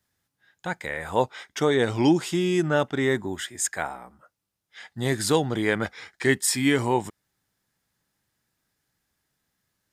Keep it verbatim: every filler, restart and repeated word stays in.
Takého, čo je hluchý napriek ušiskám. Nech zomriem, keď si jeho